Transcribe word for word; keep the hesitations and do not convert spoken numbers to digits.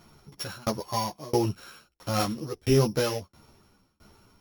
to have our own um, repeal bill